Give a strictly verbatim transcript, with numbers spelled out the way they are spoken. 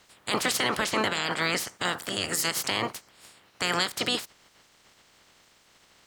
interested in pushing the boundaries of the existent. They live to be